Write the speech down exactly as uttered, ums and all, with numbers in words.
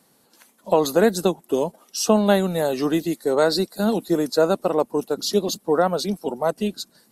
Els drets d'autor són l'eina jurídica bàsica utilitzada per a la protecció dels programes informàtics